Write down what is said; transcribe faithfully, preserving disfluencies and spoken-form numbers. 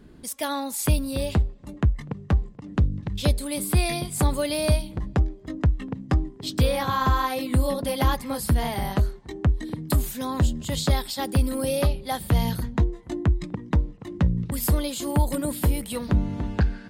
Jusqu'à enseigner, j'ai tout laissé s'envoler. Je déraille, lourde est l'atmosphère. Tout flanche, je cherche à dénouer l'affaire. Où sont les jours où nous fuguions?